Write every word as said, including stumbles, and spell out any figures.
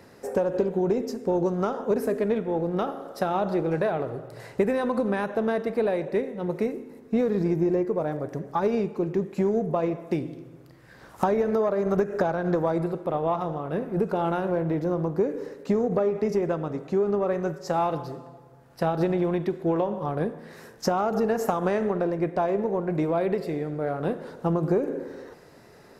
സ്ഥലത്തിൽ കൂടി പോകുന്ന ഒരു സെക്കൻഡിൽ പോകുന്ന ചാർജുകളുടെ അളവ്. ഇതിനെ നമുക്ക് മാത്തമാറ്റിക്കലായിട്ട് നമുക്ക് ഈ ഒരു രീതിയിലേക്ക് പറയാൻ പറ്റും. I equal to Q by T. I എന്ന് പറയുന്നത് കറന്റ്, വൈദ്യുത പ്രവാഹമാണ്. ഇത് കാണാൻ വേണ്ടിയിട്ട് നമുക്ക് ക്യൂ ബൈ ടി ചെയ്താൽ മതി. ക്യൂ എന്ന് പറയുന്നത് ചാർജ്, ചാർജിന്റെ യൂണിറ്റ് കൂളോം ആണ്. ചാർജിനെ സമയം കൊണ്ട് അല്ലെങ്കിൽ ടൈം കൊണ്ട് ഡിവൈഡ് ചെയ്യുമ്പോഴാണ് നമുക്ക്